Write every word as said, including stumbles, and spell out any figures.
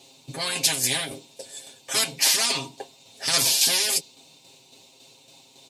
point of view, could Trump have saved